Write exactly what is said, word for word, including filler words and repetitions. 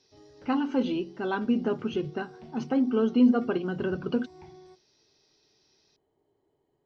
Cal afegir que l'àmbit del projecte està inclòs dins del perímetre de protecció.